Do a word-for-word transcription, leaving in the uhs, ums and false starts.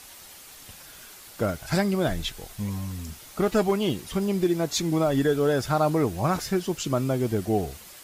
그러니까 사장님은 아니시고 음. 그렇다 보니 손님들이나 친구나 이래저래 사람을 워낙 셀 수 없이 만나게 되고